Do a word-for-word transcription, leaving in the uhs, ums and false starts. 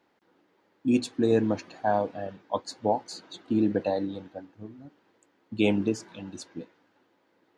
Each player must have an Xbox Steel Battalion controller, game disc and display.